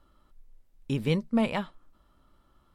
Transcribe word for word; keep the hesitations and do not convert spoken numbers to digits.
Eventmager